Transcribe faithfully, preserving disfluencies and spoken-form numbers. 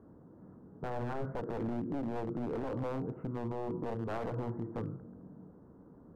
Now, separately, it will be a lot more achievable than by the whole system.